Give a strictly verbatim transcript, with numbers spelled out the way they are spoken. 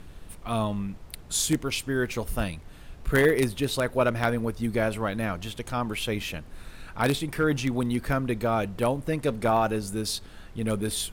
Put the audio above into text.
um, super spiritual thing. Prayer is just like what I'm having with you guys right now, just a conversation. I just encourage you, when you come to God, don't think of God as this, you know, this